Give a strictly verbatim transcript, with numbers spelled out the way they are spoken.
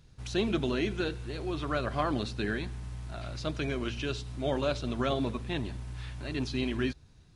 seemed to believe that it was a rather harmless theory, uh, something that was just more or less in the realm of opinion. And they didn't see any reason